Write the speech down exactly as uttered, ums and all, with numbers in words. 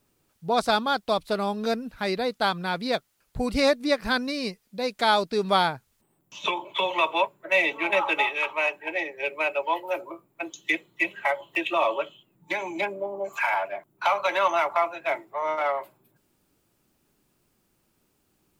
บ่สามารถตอบสนองเงินให้ได้ตามหน้าเวียกผู้ที่เฮ็ดเวียกหันนี้ได้กล่าวตื่มว่าทุกทุกระบบนี่อยู่ในตัวนี้เอิ้นว่าอยู่ในเอิ้นว่าระบบเงินมันติดติดขังติดล้อเบิดยังยังบ่ขาดอ่ะเขาก็ยอมรับความคือกันเพราะว่า